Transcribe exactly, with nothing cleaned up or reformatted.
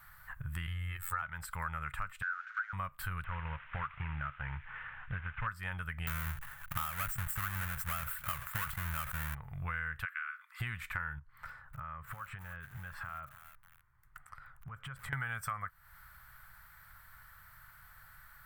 The Fratmen score another touchdown to bring them up to a total of fourteen nothing. Towards the end of the game, uh, less than three minutes left, up fourteen nothing, where it took a huge turn. Uh, fortunate mishap. With just two minutes on the